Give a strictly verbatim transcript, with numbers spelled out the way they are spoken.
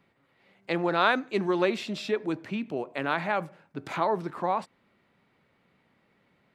And when I'm in relationship with people and I have the power of the cross,